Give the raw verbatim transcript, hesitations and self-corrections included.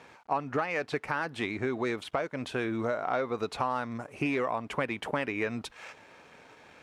Andrea Takagi, who we've spoken to uh, over the time here on twenty twenty, and